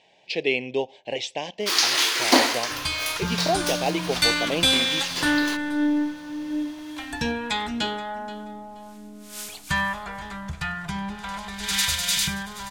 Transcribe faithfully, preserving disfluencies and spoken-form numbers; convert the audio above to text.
cedendo restate a casa. E di fronte a tali comportamenti indiscutibili,